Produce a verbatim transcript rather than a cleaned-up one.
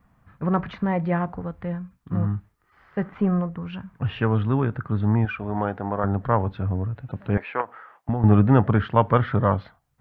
вона починає дякувати. Ну, mm. Це цінно дуже. А ще важливо, я так розумію, що ви маєте моральне право це говорити. Тобто, якщо, умовно, людина прийшла перший раз,